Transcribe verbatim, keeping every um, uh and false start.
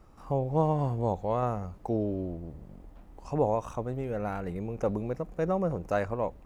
เขาก็บอกว่ากูเขาบอกว่าเขาไม่มีเวลาอะไรอย่างเงี้ยมึงแต่มึงไม่ต้องไม่ต้องไปสนใจเขาหรอก